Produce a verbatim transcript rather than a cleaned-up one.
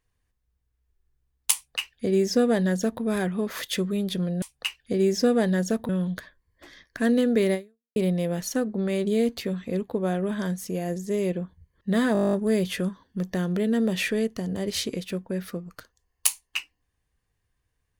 Erizooba nihaza kuba hariho obufuki bwingi munonga, erizooba nihaza kuba kandi embeera y'obwire neebaasa kuguma eri etyo erikubarwa ahansi ya zeero n'ahabw'ekyo mutambure n'amashweta narishi eky'okwefubika.